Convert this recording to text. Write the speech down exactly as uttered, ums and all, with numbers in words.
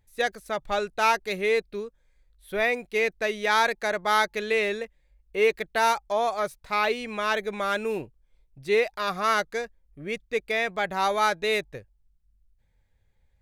भविष्यक सफलताक हेतु स्वयंकेँ तैयार करबाक लेल एक टा अस्थायी मार्ग मानू जे अहाँक वित्तकेँ बढ़ावा देत।